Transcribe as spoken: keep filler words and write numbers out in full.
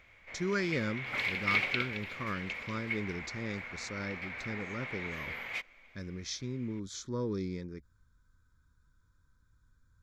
two a m, the doctor and Carnes climbed into the tank beside Lieutenant Leffingwell, and the machine moved slowly into the